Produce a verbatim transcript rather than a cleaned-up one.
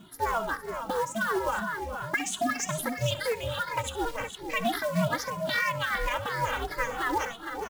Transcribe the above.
เราอะดูสิเราอะมาช่วยฉันสักนิดอยู่ในห้องประชุมอะถ้าได้ข่าวว่าฉันแก้งานแล้วเป็นสามครั้งแล้วอะ